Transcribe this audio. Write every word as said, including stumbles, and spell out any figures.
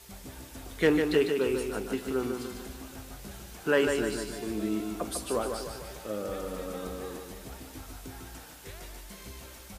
can take place at different places in the abstract uh,